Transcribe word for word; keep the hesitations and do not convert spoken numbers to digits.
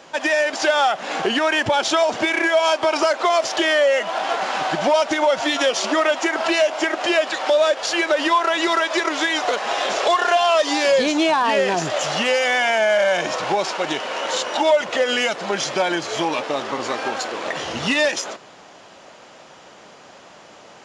Надеемся, Юрий пошел вперед, Барзаковский. Вот его финиш. Юра, терпеть, терпеть. Молодчина. Юра, Юра, держись. Ура, есть. Гениально. Есть, есть. Господи, сколько лет мы ждали золота от Барзаковского. Есть.